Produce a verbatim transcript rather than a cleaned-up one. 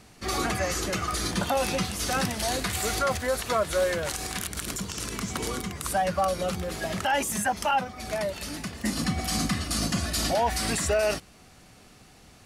Oh, think she's standing, man. What's up, pies klāts, Zajeval na mě, blядь. Daj si za pár, ty gaje. Officer.